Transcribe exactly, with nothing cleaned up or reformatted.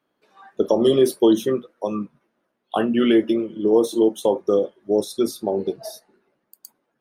The commune is positioned on undulating lower slopes of the Vosges mountains.